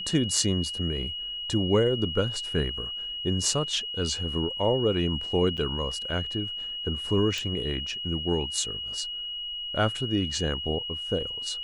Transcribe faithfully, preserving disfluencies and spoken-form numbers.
Gratitude seems to me to wear the best favor in such as have already employed their most active and flourishing age in the world's service, after the example of Thales.